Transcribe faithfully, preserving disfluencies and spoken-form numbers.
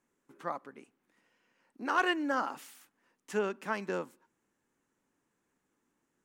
property. Not enough to kind of